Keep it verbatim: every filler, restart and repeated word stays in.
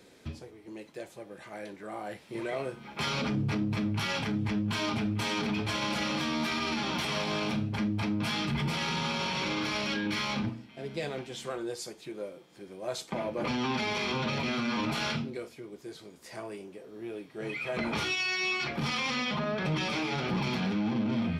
It's like we can make Def Leppard high and dry, you know? And again, I'm just running this like through the through the Les Paul, but you can go through with this with a telly and get really great kind of